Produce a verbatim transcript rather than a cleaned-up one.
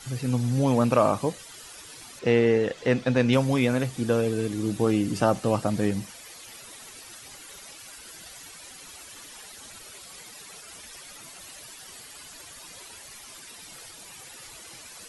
está haciendo un muy buen trabajo. Eh, entendió muy bien el estilo del, del grupo y, y se adaptó bastante bien.